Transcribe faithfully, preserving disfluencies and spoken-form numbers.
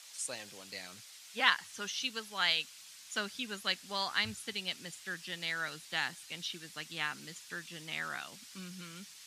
slammed one down. Yeah, so she was like, so he was like, well, I'm sitting at Mister Gennaro's desk. And she was like, yeah, Mister Gennaro. Mm-hmm.